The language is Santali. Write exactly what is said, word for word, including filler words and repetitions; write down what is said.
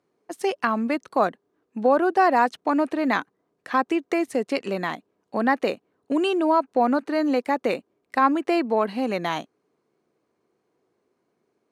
ᱪᱮᱫᱟᱜ ᱥᱮ ᱟᱢᱵᱮᱫᱽᱠᱚᱨ ᱵᱚᱨᱳᱫᱟ ᱨᱟᱡᱽᱯᱚᱱᱚᱛ ᱨᱮᱱᱟᱜ ᱠᱷᱟᱹᱛᱤᱨ ᱛᱮᱭ ᱥᱮᱪᱮᱫ ᱞᱮᱱᱟᱭ, ᱚᱱᱟᱛᱮ ᱩᱱᱤ ᱱᱚᱣᱟ ᱯᱚᱱᱚᱛ ᱨᱮᱱ ᱞᱮᱠᱟᱛᱮ ᱠᱟᱹᱢᱤᱛᱮᱭ ᱵᱚᱲᱦᱮ ᱞᱮᱱᱟᱭ ᱾